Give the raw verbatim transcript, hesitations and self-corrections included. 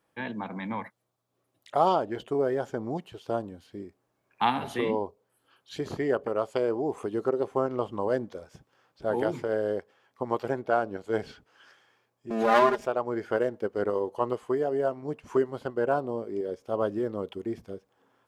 del Mar Menor. Ah, yo estuve ahí hace muchos años, sí. Ah, sí. Eso, sí, sí, ah, pero hace, uff, yo creo que fue en los noventas, o sea, que Uh, hace como treinta años de eso. Y ahora será muy diferente, pero cuando fui había mucho, fuimos en verano y estaba lleno de turistas.